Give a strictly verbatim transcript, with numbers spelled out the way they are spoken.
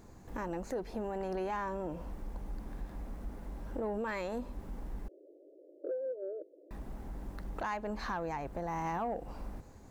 อ่านหนังสือพิมพ์วันนี้หรือยังรู้ไหมกลายเป็นข่าวใหญ่ไปแล้ว